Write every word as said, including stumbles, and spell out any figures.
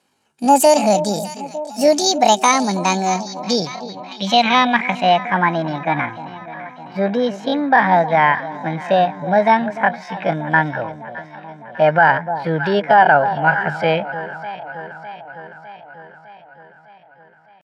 नोजोर हो दि जुदि ब्रेकआ मोनदाङो दि बिसोरहा माखासे खामानिनि गोनां, जुदि सिं बाहागोआ मोनसे मोजां साब-सिखोन नांगौ, एबा जुदि काराव माखासे